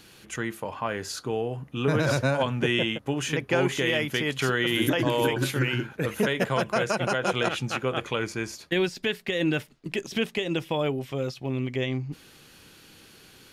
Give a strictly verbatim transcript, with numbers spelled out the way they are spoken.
For highest score. Lewis on the bullshit board game victory, fake of, victory of Fate Conquest. Congratulations, you got the closest. It was Spiff getting the Spiff getting the firewall first one in the game.